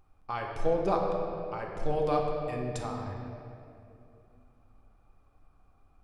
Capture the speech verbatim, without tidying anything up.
I pulled up. I pulled up in time.